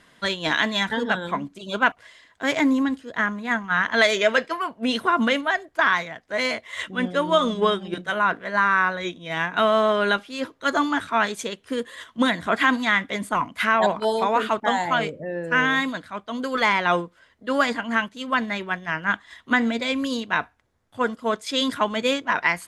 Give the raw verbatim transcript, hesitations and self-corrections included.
อะไรอย่างเงี้ยอันเนี้ยคือแบบของจริงแล้วแบบเอ้ยอันนี้มันคืออาร์มยังนะอะไรอย่างเงี้ยมันก็แบบมีความไม่มั่นใจอ่ะเต้อืมันก็เวิงเวิงอยู่ตลอดเวลาอะไรอย่างเงี้ยเออแล้วพี่ก็ต้องมาคอยเช็คคือเหมือนเขาทำงานเป็นสองเท่าดับเบิลอ่ะเพราะว่าเขาขึ้นไปต้องคอยเออใช่เหมือนเขาต้องดูแลเราด้วยทั้งทางที่วันในวันนั้นอ่ะมันไม่ได้มีแบบคนโคชชิ่งเขาไม่ได้แบบแอส